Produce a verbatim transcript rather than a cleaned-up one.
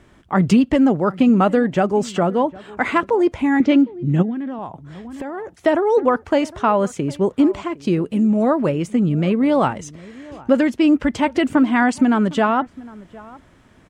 Are deep in the working mother juggle struggle? Or happily parenting no one at all? Federal workplace policies will impact you in more ways than you may realize. Whether it's being protected from harassment on the job,